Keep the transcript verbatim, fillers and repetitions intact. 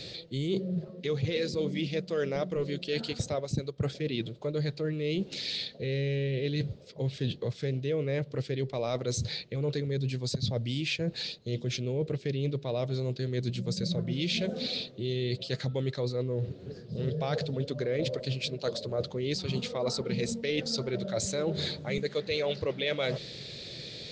E eu resolvi retornar para ouvir o que, que estava sendo proferido. Quando eu retornei, é, ele ofendeu, né, proferiu palavras, eu não tenho medo de você, sua bicha, e continuou proferindo palavras, eu não tenho medo de você, sua bicha, e que acabou me causando um impacto muito grande, porque a gente não está acostumado com isso, a gente fala sobre respeito, sobre educação, ainda que eu tenha um problema